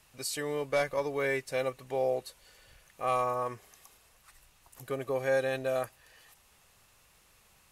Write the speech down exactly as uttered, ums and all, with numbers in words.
the steering wheel back all the way, tighten up the bolt. Um, I'm going to go ahead and uh,